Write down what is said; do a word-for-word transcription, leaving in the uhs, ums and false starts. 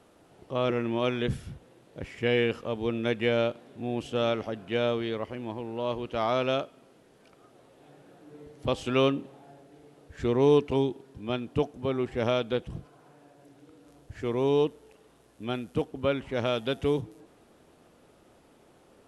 قال المؤلف الشيخ أبو النجا موسى الحجاوي رحمه الله تعالى: فصل: شروط من تقبل شهادته. شروط من تقبل شهادته